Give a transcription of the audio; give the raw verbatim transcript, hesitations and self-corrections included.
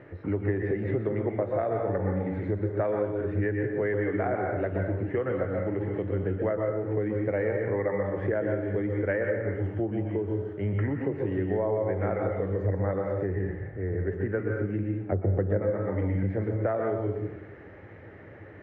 Lo que se hizo el domingo pasado con la movilización de Estado del presidente fue violar la Constitución, el artículo ciento treinta y cuatro, fue distraer programas sociales, fue distraer recursos públicos, e incluso se llegó a ordenar a las Fuerzas Armadas que, eh, vestidas de civil, acompañaran la movilización de Estado.